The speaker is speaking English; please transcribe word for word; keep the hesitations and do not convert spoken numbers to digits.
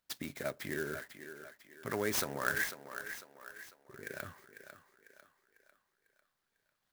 speak up. You're, you're put away somewhere, somewhere, somewhere, somewhere. You know.